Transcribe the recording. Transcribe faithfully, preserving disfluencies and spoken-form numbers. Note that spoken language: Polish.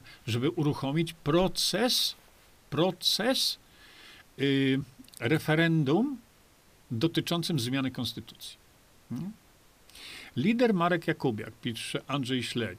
żeby uruchomić proces, proces yy, referendum dotyczącym zmiany konstytucji. Hmm? Lider Marek Jakubiak, pisze Andrzej Śledź,